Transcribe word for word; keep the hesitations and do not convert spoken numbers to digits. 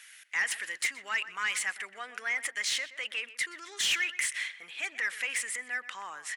As for the two white mice, after one glance at the ship, they gave two little shrieks and hid their faces in their paws.